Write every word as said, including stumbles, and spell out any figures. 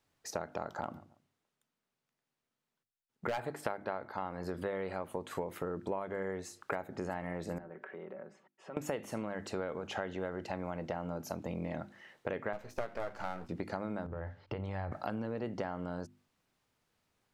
stock dot com. graphic stock dot com is a very helpful tool for bloggers, graphic designers, and other creatives. Some sites similar to it will charge you every time you want to download something new, but at graphic stock dot com, if you become a member, then you have unlimited downloads,